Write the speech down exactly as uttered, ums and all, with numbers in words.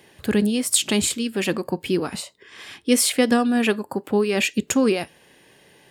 który nie jest szczęśliwy, że go kupiłaś. Jest świadomy, że go kupujesz i czuje,